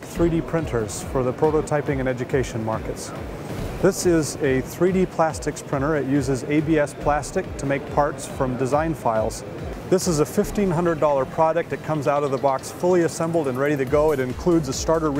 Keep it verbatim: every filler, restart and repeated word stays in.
three D printers for the prototyping and education markets. This is a three D plastics printer. It uses A B S plastic to make parts from design files. This is a fifteen hundred dollar product. It comes out of the box fully assembled and ready to go. It includes a starter